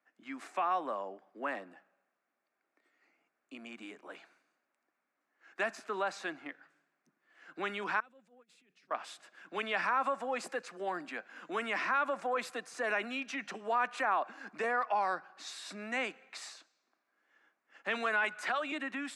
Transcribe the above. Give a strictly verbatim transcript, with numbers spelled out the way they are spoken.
You follow when? Immediately. That's the lesson here. When you have a voice you trust, when you have a voice that's warned you, when you have a voice that said, I need you to watch out, there are snakes. And when I tell you to do